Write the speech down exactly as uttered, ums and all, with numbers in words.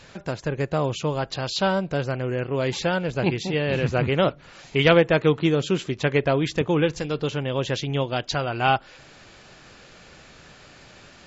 eta azterketa oso gatsa zan, eta ez da neure errua izan, ez daki zier, ez daki nor. Hilabeteak eukidozuz, fitxaketa uisteko, ulertzen dut oso negoziazio gatsa dala,